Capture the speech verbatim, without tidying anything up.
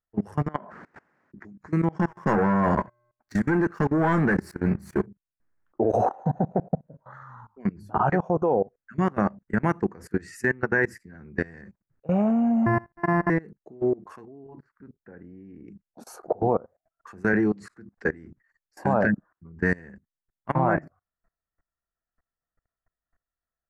お花、僕の母は自分でカゴを編んだりするんですよ。おお、そうなんですよ。なるほど。山が、山とかそういう自然が大好きなんで、えー、で、こう、カゴを作ったり、すごい。飾りを作ったりするタイプなので、あんまり